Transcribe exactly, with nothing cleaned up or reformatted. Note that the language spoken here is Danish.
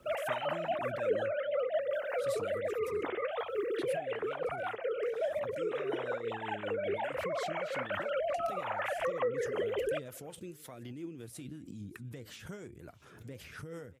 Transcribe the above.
færdiguddannet, så snakker vi sgu til. Så falder det ind på det. Og det er øh, ikke politiet, som det er. Det er, det er, det er forskning fra Linné Universitetet i Växjö, eller Växjö.